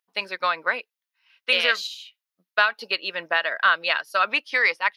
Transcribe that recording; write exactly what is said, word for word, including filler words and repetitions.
things are going great. Things Ish. are about to get even better. Um, yeah. So I'd be curious. Actually,